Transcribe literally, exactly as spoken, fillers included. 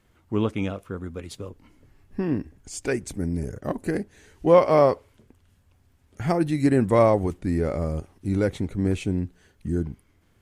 we're looking out for everybody's vote. Hmm. Statesman there. Okay. Well, uh, how did you get involved with the uh, election commission? You're